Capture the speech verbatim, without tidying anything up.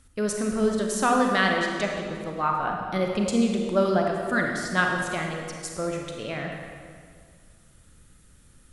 It was composed of solid matters injected with the lava, and it continued to glow like a furnace, notwithstanding its exposure to the air.